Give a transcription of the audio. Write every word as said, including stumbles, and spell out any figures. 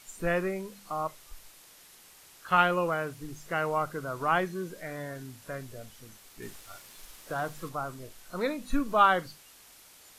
setting up Kylo as the Skywalker that rises and Ben Dempsey's big time. That's the vibe I'm getting. I'm getting two vibes